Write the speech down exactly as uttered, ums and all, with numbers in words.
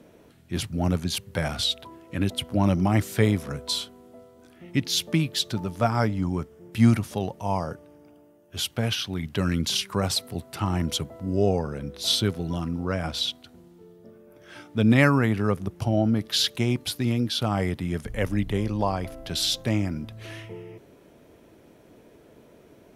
is one of his best, and it's one of my favorites. It speaks to the value of beautiful art, especially during stressful times of war and civil unrest. The narrator of the poem escapes the anxiety of everyday life to stand